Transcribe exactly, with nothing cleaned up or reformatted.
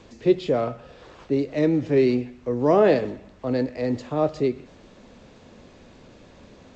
Picture the M V Orion on an Antarctic